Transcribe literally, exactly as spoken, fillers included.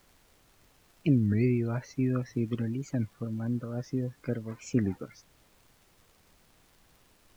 En medio ácido se hidrolizan formando ácidos carboxílicos.